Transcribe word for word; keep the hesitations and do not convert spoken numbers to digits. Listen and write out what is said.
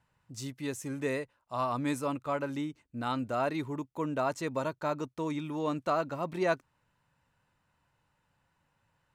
GPS. ಇಲ್ದೇ ಆ Amazon ಕಾಡಲ್ಲಿ ನಾನ್ ದಾರಿ ಹುಡುಕ್ಕೊಂಡ್ ಆಚೆ ಬರಕ್ಕಾಗತ್ತೋ ಇಲ್ವೋ ಅಂತ ಗಾಬ್ರಿ ಆಗ್ತಿದೆ.